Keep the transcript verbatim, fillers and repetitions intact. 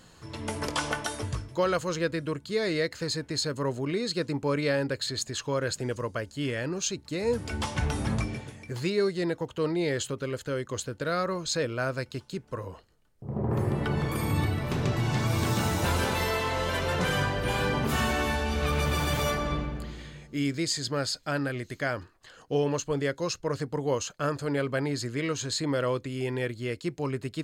Κόλαφος για την Τουρκία, η έκθεση της Ευρωβουλής για την πορεία ένταξης της χώρας στην Ευρωπαϊκή Ένωση και δύο γυναικοκτονίες το τελευταίο εικοσιτετράωρο σε Ελλάδα και Κύπρο. Οι ειδήσεις μας αναλυτικά. Ο Ομοσπονδιακός Πρωθυπουργός Άνθονι Αλμπανίζη δήλωσε σήμερα ότι η ενεργειακή πολιτική